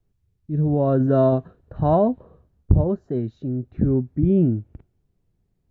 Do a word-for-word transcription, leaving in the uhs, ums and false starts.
It was a tall, pulsating tube being.